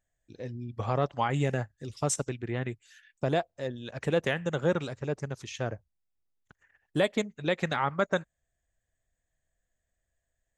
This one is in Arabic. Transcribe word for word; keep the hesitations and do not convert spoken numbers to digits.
البهارات معينة الخاصة بالبرياني. فلا الأكلات عندنا غير الأكلات هنا في الشارع. لكن لكن عامة